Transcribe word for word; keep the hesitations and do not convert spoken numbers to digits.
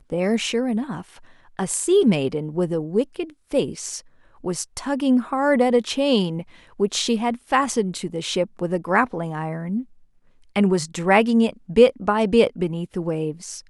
There, sure enough, a sea maiden with a wicked face was tugging hard at a chain which she had fastened to the ship with a grappling iron, and was dragging it bit by bit beneath the waves.